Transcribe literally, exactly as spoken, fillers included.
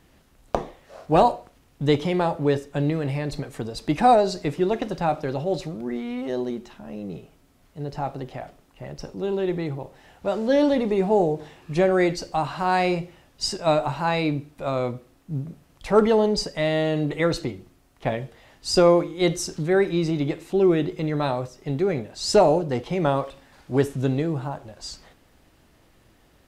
Well, they came out with a new enhancement for this, because if you look at the top there, the hole's really tiny in the top of the cap. Okay, it's a little itty bitty hole. Well, little itty bitty hole generates a high, uh, a high uh, turbulence and airspeed. Okay, so it's very easy to get fluid in your mouth in doing this. So they came out with the new hotness.